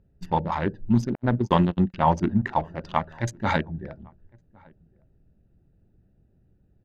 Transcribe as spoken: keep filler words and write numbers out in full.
Vorbehalt muss in einer besonderen Klausel im Kaufvertrag festgehalten werden.